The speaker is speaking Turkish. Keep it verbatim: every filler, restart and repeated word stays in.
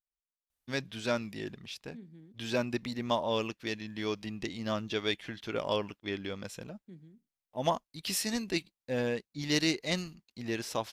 ve düzen diyelim işte. Hı hı. Düzende bilime ağırlık veriliyor, dinde inanca ve kültüre ağırlık veriliyor mesela. Hı hı. Ama ikisinin de e, ileri en ileri saf